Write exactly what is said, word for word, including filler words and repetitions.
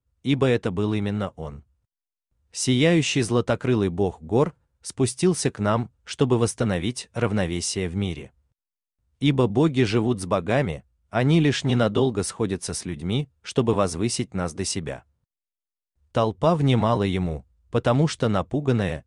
ибо это был именно он. Сияющий златокрылый бог гор спустился к нам, чтобы восстановить равновесие в мире. Ибо боги живут с богами, они лишь ненадолго сходятся с людьми, чтобы возвысить нас до себя. Толпа внимала ему, потому что напуганная